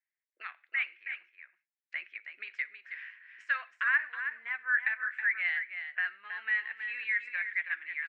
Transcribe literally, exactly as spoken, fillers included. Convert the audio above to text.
Oh, thank you. Thank you. Thank you. Thank you. Me too. Me too. So, so I will I never, never, ever forget, forget that moment a few years ago. I forget how many years